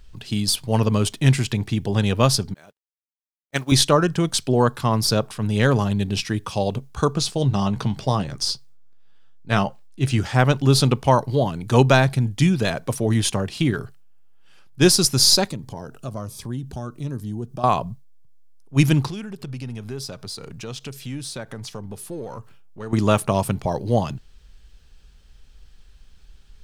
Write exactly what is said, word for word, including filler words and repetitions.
He's one of the most interesting people any of us have met. And we started to explore a concept from the airline industry called purposeful noncompliance. Now, if you haven't listened to part one, go back and do that before you start here. This is the second part of our three-part interview with Bob. We've included at the beginning of this episode just a few seconds from before where we left off in part one.